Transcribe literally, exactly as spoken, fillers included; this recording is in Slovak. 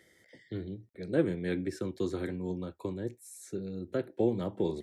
Mm-hmm. Ja neviem, jak by som to zhrnul nakoniec, tak pol na pol.